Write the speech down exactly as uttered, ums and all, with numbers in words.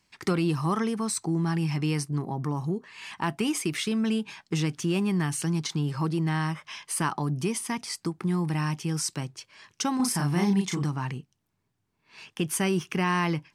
ktorí horlivo skúmali hviezdnu oblohu a tí si všimli, že tieň na slnečných hodinách sa o desať stupňov vrátil späť, čomu sa veľmi čudovali. Keď sa ich kráľ